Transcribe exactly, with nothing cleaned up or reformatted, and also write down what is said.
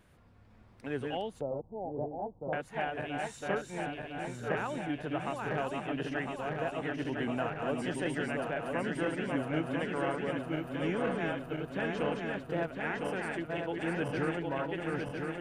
It is also has had a certain value to the hospitality industry that other people do not. Let's just say you're an expat from Germany, you've moved to Nicaragua, you have the potential to have access to people in the German market